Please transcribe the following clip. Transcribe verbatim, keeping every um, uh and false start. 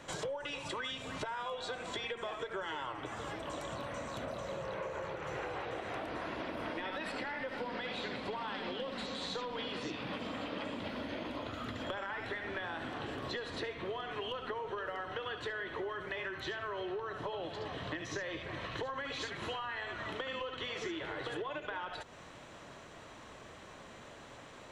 forty-three thousand feet above the ground. Now this kind of formation flying looks so easy, but I can uh, just take one look over at our military coordinator, General Worth Holt, and say, formation flying may look easy. What about